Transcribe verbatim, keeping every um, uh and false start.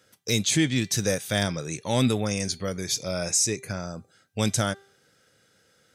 in tribute to that family on the Wayans Brothers uh, sitcom one time.